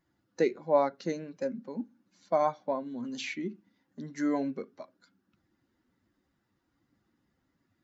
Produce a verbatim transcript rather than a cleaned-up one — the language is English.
Teck Whye King Temple, Fa Hua Monastery, and Jurong Bird Park.